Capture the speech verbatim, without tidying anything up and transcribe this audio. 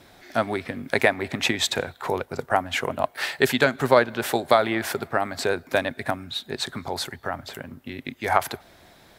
And we can, again, we can choose to call it with a parameter or not. If you don't provide a default value for the parameter, then it becomes, it's a compulsory parameter, and you, you have to